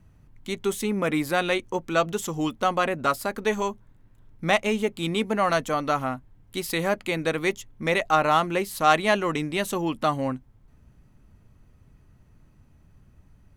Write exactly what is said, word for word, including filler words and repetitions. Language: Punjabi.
ਕੀ ਤੁਸੀਂ ਮਰੀਜ਼ਾਂ ਲਈ ਉਪਲਬਧ ਸਹੂਲਤਾਂ ਬਾਰੇ ਦੱਸ ਸਕਦੇ ਹੋ? ਮੈਂ ਇਹ ਯਕੀਨੀ ਬਣਾਉਣਾ ਚਾਹੁੰਦਾ ਹਾਂ ਕਿ ਸਿਹਤ ਕੇਂਦਰ ਵਿੱਚ ਮੇਰੇ ਆਰਾਮ ਲਈ ਸਾਰੀਆਂ ਲੋੜੀਂਦੀਆਂ ਸਹੂਲਤਾਂ ਹੋਣ।